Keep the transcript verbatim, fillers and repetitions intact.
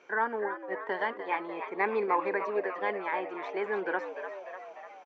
ران وتغني، يعني تنمي الموهبة دي وتغني عادي، مش لازم دراسة.